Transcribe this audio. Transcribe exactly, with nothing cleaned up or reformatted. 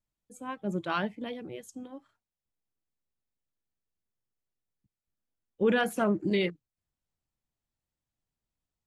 gesagt. Also Dahl vielleicht am ehesten noch. Oder Sam, nee.